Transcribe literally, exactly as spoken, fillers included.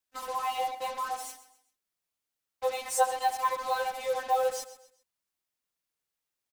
Something that's kind of blown up you ever noticed?